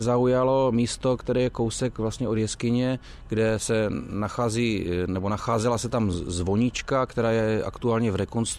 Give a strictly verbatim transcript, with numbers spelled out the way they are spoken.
Zaujalo místo, které je kousek vlastně od jeskyně, kde se nachází, nebo nacházela se tam zvonička, která je aktuálně v rekonstrukci.